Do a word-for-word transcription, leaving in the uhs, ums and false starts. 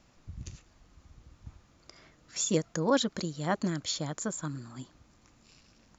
все тоже приятно общаться со мной